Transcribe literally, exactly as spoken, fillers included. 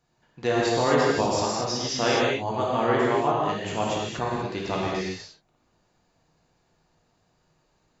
There are stories about Sarkasi Said, Mohammad Arif Ahmad, and Chua Chim Kang in the database.